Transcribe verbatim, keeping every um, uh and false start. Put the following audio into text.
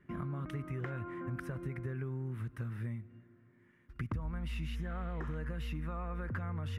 אמרת לי תראה, הם קצת יגדלו ותבין, פתאום הם שישיה, עוד רגע שבעה וכמה ש...